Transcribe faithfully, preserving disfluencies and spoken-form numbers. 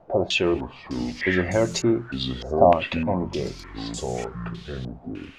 Posture is a healthy start to any day.